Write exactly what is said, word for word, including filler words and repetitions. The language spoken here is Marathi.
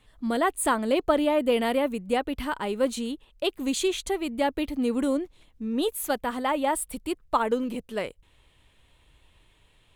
मला चांगले पर्याय देणाऱ्या विद्यापीठाऐवजी एक विशिष्ट विद्यापीठ निवडून मीच स्वतःला या स्थितीत पाडून घेतलंय.